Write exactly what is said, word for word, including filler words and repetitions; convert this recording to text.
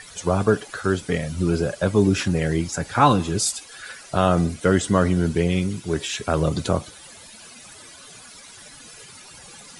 Robert Kurzban, who is an evolutionary psychologist, um, very smart human being, which I love to talk